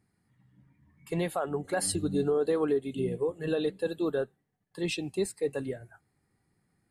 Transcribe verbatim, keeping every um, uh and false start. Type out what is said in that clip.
Che ne fanno un classico di notevole rilievo nella letteratura trecentesca italiana.